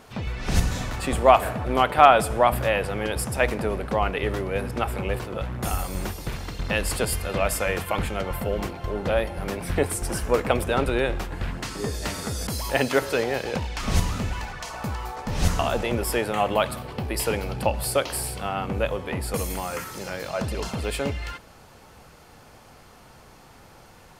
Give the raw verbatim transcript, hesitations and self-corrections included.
She's rough. My car is rough as. I mean, it's taken to the grinder everywhere. There's nothing left of it. Um, and it's just, as I say, function over form all day. I mean, it's just what it comes down to, yeah. yeah. And drifting, yeah, yeah. Uh, at the end of the season, I'd like to be sitting in the top six. Um, that would be sort of my, you know, ideal position.